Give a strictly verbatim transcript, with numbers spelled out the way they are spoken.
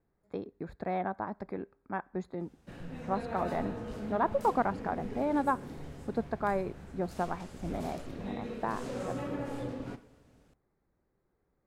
just treenata, että kyllä mä pystyn raskauden, no läpi koko raskauden treenata, mutta totta kai jossain vaiheessa se menee siihen, että